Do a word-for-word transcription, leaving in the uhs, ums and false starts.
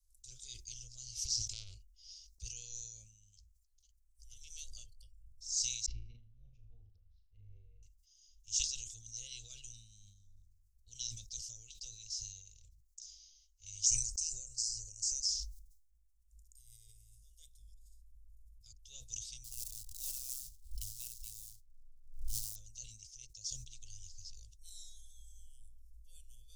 Creo que es lo más difícil que hay. Pero um, a mí me gusta. Sí, sí, tiene muchos gustos. Eh, y yo te recomendaría igual un uno de mis actores favoritos, que es eh, eh, James Stewart, no sé si lo conoces. Eh, ¿Dónde actúa? Actúa, por ejemplo, en Cuerda, en Vértigo, en La Ventana Indiscreta. Son películas viejas igual. Ah, bueno,